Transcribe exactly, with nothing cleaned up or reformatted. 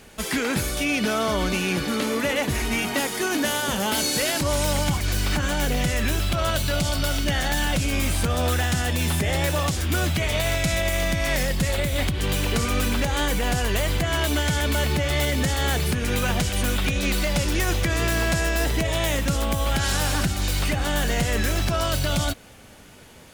昨日に触れ痛くなっても晴れることのない空に背を向けてうなだれたままで夏は過ぎてゆくけどあ枯れること